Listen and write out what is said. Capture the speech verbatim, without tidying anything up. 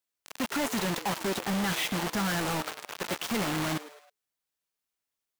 The President offered a national dialogue, but the killing went